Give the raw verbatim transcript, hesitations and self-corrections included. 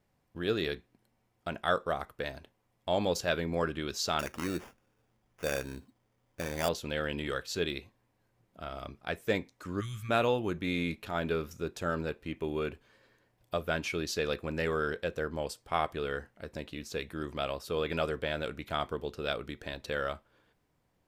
really a an art rock band, almost having more to do with Sonic Youth than anything else when they were in New York City. Um, I think groove metal would be kind of the term that people would eventually say, like when they were at their most popular, I think you'd say groove metal. So like another band that would be comparable to that would be Pantera.